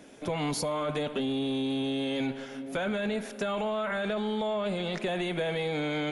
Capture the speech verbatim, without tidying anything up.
كنتم صادقين. فمن افترى على الله الكذب من